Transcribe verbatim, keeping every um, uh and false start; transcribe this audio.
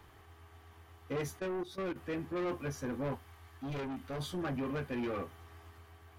Este uso del templo lo preservó y evitó su mayor deterioro.